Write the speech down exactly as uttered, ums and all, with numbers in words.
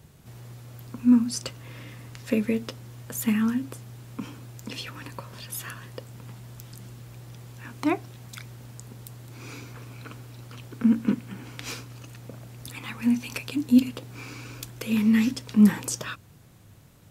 most favorite salads, if you want to call it a salad, out there. Mm-mm. And I really think I can eat it day and night non-stop.